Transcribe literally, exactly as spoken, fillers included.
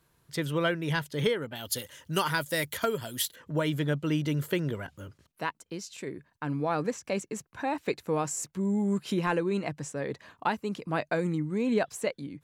will only have to hear about it, not have their co-host waving a bleeding finger at them. That is true. And while this case is perfect for our spooky Halloween episode, I think it might only really upset you